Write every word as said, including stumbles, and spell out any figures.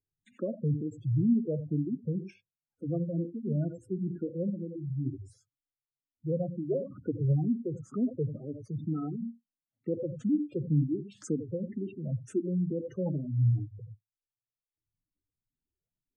God is we as believers want aan eer spirituele religies. Der hat Joch gebrannt des Freundes auf sich nahm, der verpflichteten sich zur täglichen Erfüllung der Tora.